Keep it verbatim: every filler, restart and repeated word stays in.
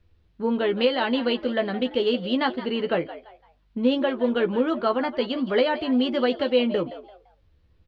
உங்கள் மேல் அணி வைத்துள்ள நம்பிக்கையை வீணாக்குகிறீர்கள். நீங்கள் உங்கள் முழு கவனத்தையும் விளையாட்டின் மீது வைக்க வேண்டும்.